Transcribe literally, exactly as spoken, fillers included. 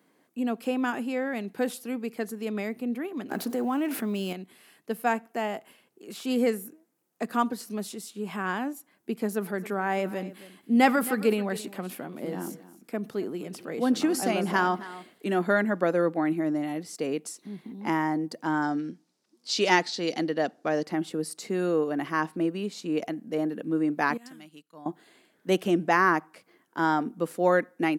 you know, came out here and pushed through because of the American dream. And that's what they wanted from me. And the fact that she has accomplished as much as she has because of her drive, drive and, and never, never forgetting where she comes from is yeah. completely inspirational. When she was saying how, how, you know, her and her brother were born here in the United States, mm-hmm. and um, she actually ended up, by the time she was two and a half, maybe, she and they ended up moving back yeah. to Mexico. They came back um, before, ni-